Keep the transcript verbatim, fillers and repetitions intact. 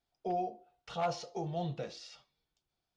Aux Trás-os-Montes.